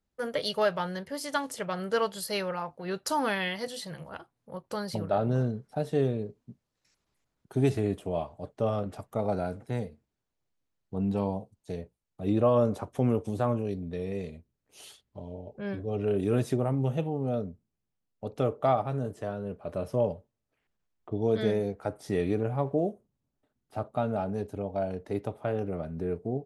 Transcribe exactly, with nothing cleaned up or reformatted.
하는데 이거에 맞는 표시 장치를 만들어 주세요라고 요청을 해주시는 거야? 어떤 어, 식으로 하는 거야? 나는 사실 그게 제일 좋아. 어떤 작가가 나한테 먼저 이제 아, 이런 작품을 구상 중인데 어, 응, 이거를 이런 식으로 한번 해보면 어떨까 하는 제안을 받아서 그거에 응, 대해 같이 얘기를 하고 작가는 안에 들어갈 데이터 파일을 만들고